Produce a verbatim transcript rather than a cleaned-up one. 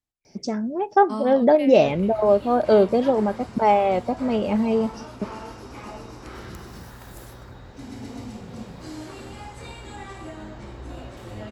Trắng ấy, không, Ờ, ok đơn giản đồ thôi. Ừ, cái rượu mà các bà các mẹ hay